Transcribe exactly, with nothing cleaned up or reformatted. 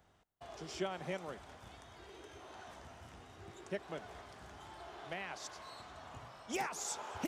to Sean Henry. Hickman. Mast. Yes!